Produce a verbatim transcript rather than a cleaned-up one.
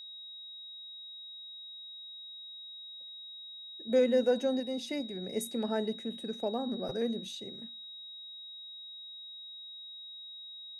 Böyle racon dediğin şey gibi mi? Eski mahalle kültürü falan mı var? Öyle bir şey mi?